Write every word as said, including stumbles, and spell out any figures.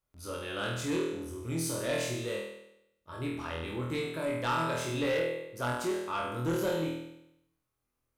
जनेलांचेर अजुनूय सरे आशिल्ले आनी भायले वटेन कांय डाग आशिल्ले जांचेर आडनदर जाल्ली.